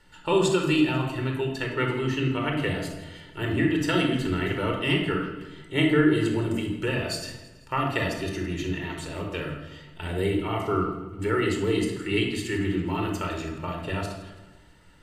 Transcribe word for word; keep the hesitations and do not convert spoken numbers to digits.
Host of the Alchemical Tech Revolution podcast. I'm here to tell you tonight about Anchor. Anchor is one of the best podcast distribution apps out there. Uh, they offer various ways to create, distribute, and monetize your podcast.